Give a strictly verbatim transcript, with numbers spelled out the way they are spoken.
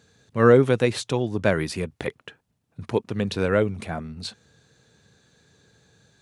Moreover, they stole the berries he had picked, and put them into their own cans.